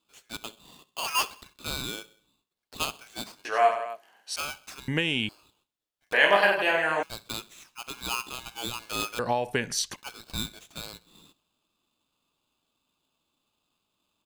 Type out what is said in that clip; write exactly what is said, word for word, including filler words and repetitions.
Drop. Me. Bama headed down your offense.